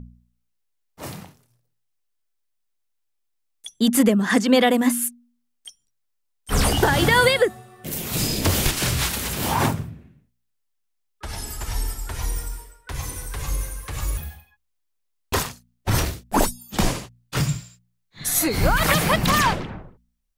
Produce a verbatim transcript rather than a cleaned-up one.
いつでも始められます。スパイダーウェブ。スワードカッター。